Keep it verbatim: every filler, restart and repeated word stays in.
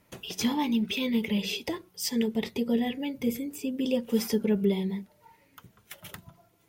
I giovani in piena crescita sono particolarmente sensibili a questo problema.